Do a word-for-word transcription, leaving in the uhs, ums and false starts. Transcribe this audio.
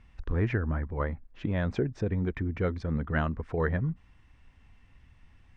"With pleasure, my boy," she answered, setting the two jugs on the ground before him.